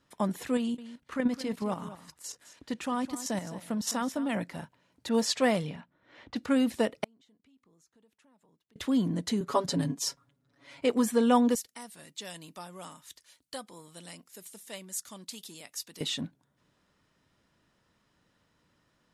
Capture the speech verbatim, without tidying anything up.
on three primitive rafts to try to sail from South America to Australia to prove that ancient peoples could have travelled between the two continents. It was the longest ever journey by raft, double the length of the famous Kon-Tiki expedition.